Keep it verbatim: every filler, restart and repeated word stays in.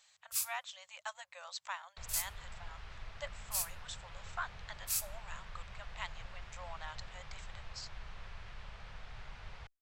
and gradually the other girls found, as Nan had found, that Florrie was full of fun and an all-round good companion when drawn out of her diffidence.